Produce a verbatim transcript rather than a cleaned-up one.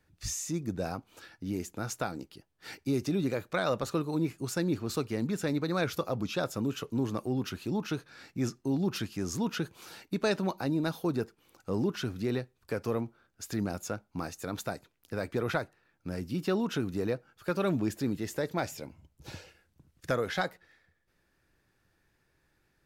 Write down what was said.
Всегда есть наставники. И эти люди, как правило, поскольку у них у самих высокие амбиции, они понимают, что обучаться нужно у лучших и лучших, из у лучших из лучших, и поэтому они находят лучших в деле, в котором стремятся мастером стать. Итак, первый шаг. Найдите лучших в деле, в котором вы стремитесь стать мастером. Второй шаг.